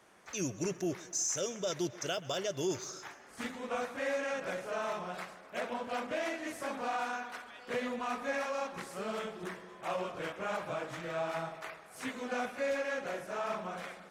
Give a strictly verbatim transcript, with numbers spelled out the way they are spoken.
e o grupo Samba do Trabalhador. Segunda-feira das almas, é bom também de sambar. Tem uma vela pro santo, a outra é pra vadiar. Segunda-feira das almas,